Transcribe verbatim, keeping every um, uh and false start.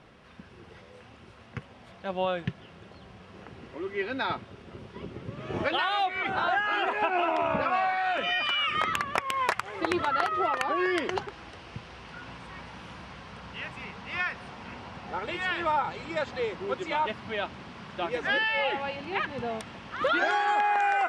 Jawohl. Und Luki, renn da. Renn da! Jawohl! Willi, war dein Tor, wa? Nach links rüber, Elias steht. Und sie ab. Hier ist aber Elias wieder. Ja!